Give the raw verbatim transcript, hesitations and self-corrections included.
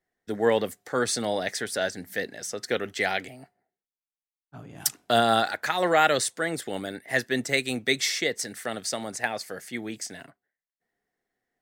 the world of personal exercise and fitness. Let's go to jogging. Oh, yeah. Uh, a Colorado Springs woman has been taking big shits in front of someone's house for a few weeks now.